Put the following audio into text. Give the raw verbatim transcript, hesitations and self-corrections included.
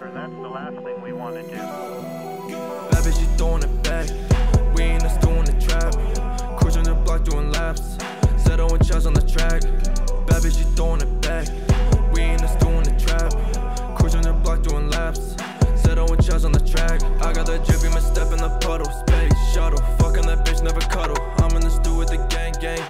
That's the last thing we want to do. Bad bitch, you throwing it back. We in the school in the trap. Cruising the block doing laps. Settle and Chaz on the track. Bad bitch, you throwing it back. We in the school in the trap. Cruising the block doing laps. Settle and Chaz on the track. I got that drippy, my step in the puddle. Space shuttle, fucking that bitch, never cuddle. I'm in the stew with the gang gang.